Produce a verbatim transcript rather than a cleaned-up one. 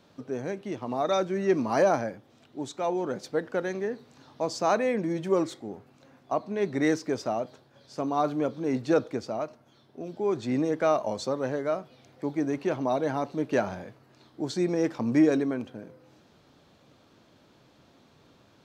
बोलते हैं कि हमारा जो ये माया है उसका वो रेस्पेक्ट करेंगे और सारे इंडिविजुअल्स को अपने ग्रेस के साथ, समाज में अपने इज्जत के साथ उनको जीने का अवसर रहेगा। क्योंकि देखिए हमारे हाथ में क्या है, उसी में एक हम भी एलिमेंट है।